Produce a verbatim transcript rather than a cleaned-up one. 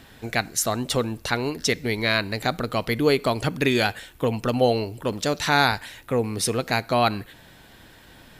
กัดสอนชนทั้งเจ็ดหน่วยงานนะครับประกอบไปด้วยกองทัพเรือกรมประมงกรมเจ้าท่ากรมศุลกากร